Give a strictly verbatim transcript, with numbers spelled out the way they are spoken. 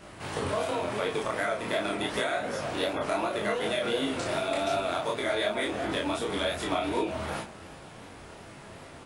Itu perkara tiga enam tiga, yang pertama T K P-nya di uh, Apotek Al Yamin dan masuk wilayah Cimanggung.